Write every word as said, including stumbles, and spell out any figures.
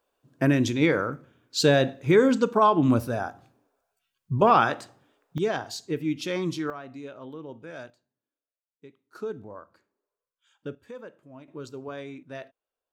an engineer, said, here's the problem with that. But yes, if you change your idea a little bit, it could work. The pivot point was the way that